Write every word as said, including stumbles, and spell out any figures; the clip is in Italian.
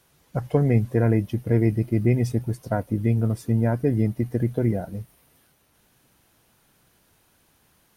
Attualmente la legge prevede che i beni sequestrati vengano assegnati agli enti territoriali.